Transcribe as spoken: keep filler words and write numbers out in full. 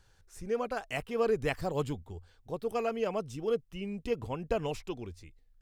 সিনেমাটা একেবারে দেখার অযোগ্য। গতকাল আমি আমার জীবনের তিনটে ঘন্টা নষ্ট করেছি।